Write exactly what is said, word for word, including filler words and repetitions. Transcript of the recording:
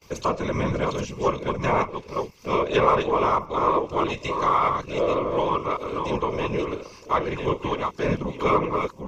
statele membre atunci vor putea elabora politica din domeniul agriculturii, pentru că